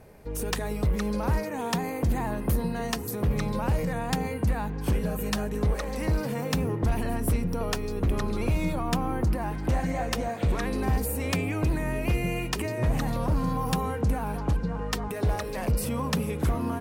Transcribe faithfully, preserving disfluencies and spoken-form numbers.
So can you be my rider tonight? So be my rider. She loving all the way you hey you balance it all you do me order. Yeah yeah yeah. When I see you naked, I'm order. Girl I let you become my